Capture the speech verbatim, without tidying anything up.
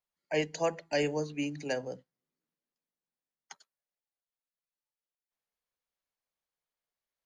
I thought I was being clever.